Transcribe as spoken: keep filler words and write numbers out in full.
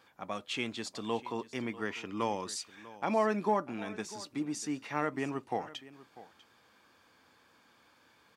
about changes to local immigration laws. I'm Warren Gordon, and this is B B C Caribbean Report.